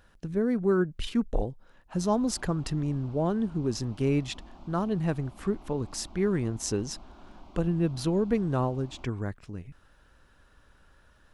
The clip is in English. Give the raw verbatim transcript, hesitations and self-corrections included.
The very word pupil has almost come to mean one who is engaged not in having fruitful experiences, but in absorbing knowledge directly.